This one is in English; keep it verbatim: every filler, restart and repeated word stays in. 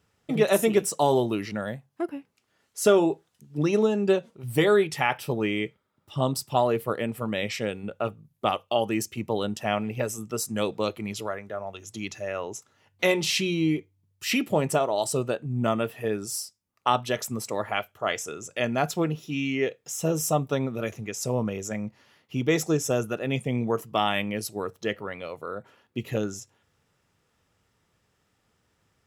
I think, I think it's all illusionary. Okay. So Leland very tactfully pumps Polly for information about all these people in town. And he has this notebook and he's writing down all these details. And she she points out also that none of his objects in the store have prices. And that's when he says something that I think is so amazing. He basically says that anything worth buying is worth dickering over, because